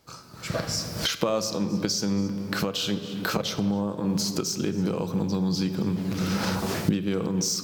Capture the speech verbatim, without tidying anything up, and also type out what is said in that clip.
Spaß. Spaß und ein bisschen Quatsch, Quatschhumor, und das leben wir auch in unserer Musik und wie wir uns